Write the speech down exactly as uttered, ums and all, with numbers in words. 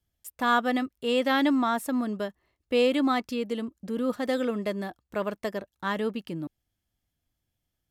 സ്ഥാപനം ഏതാനും മാസം മുൻപ് പേരുമാറ്റിയതിലും ദുരൂഹതകളുണ്ടെന്ന് പ്രവർത്തകർ ആരോപിക്കുന്നു